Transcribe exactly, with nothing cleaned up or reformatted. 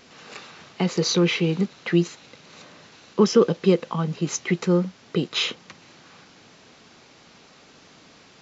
as associated tweets also appeared on his Twitter page.